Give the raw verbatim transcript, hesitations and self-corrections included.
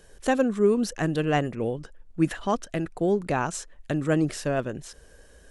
Seven rooms and a landlord, with hot and cold gas and running servants.